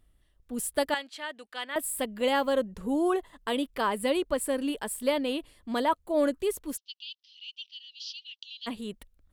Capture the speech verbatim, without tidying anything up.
पुस्तकांच्या दुकानात सगळ्यावर धूळ आणि काजळी पसरली असल्याने मला कोणतीच पुस्तके खरेदी करावीशी वाटली नाहीत.